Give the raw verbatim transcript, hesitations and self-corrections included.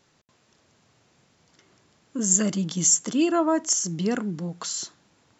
зарегистрировать sberbox